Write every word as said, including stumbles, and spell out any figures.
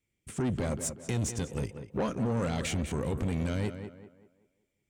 Free bets instantly. Want more action for opening night?